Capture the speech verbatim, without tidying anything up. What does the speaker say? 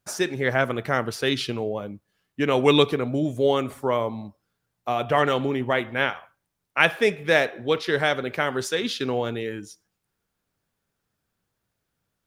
sitting here having a conversation on, you know, we're looking to move on from uh, Darnell Mooney right now. I think that what you're having a conversation on is